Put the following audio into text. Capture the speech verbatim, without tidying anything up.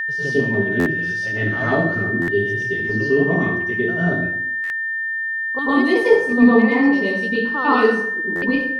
testimony is and how come it has taken so long to get done? Well, this is momentous because with